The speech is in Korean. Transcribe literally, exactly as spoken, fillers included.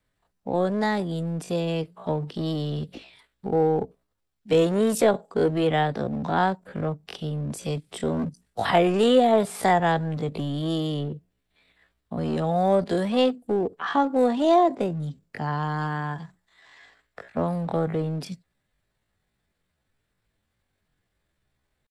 워낙 이제 거기 뭐 매니저급이라던가 그렇게 이제 좀 관리할 사람들이 어, 영어도 해고, 하고 해야 되니까 그런 거를 이제